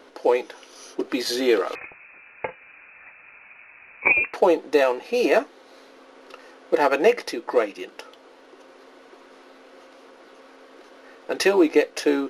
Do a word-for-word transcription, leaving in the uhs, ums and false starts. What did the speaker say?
point would be zero. Point down here would have a negative gradient until we get to